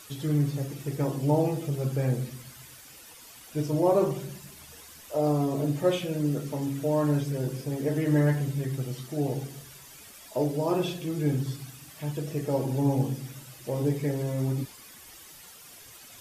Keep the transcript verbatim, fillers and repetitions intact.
Just doing this, you have to take out loan from the bank. There's a lot of uh, impression from foreigners that saying every American pays for the school. A lot of students have to take out loans, or they can.